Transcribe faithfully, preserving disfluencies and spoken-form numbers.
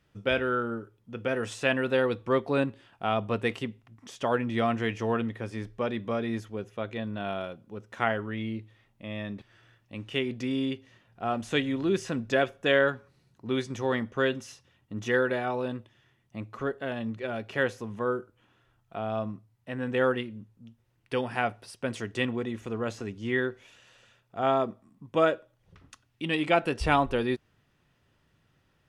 better the better center there with Brooklyn, uh, but they keep starting DeAndre Jordan because he's buddy buddies with fucking uh, with Kyrie and and K D. Um, so you lose some depth there, losing Taurean Prince and Jared Allen and and uh, Karis LeVert, um, and then they already don't have Spencer Dinwiddie for the rest of the year. Um, but you know you got the talent there. These